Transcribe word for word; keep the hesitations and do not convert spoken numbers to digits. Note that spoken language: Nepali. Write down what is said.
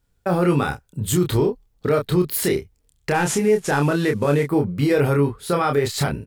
हरूमा जुथो र थुत्से, टाँसिने चामलले बनेको बियरहरू समावेश छन्।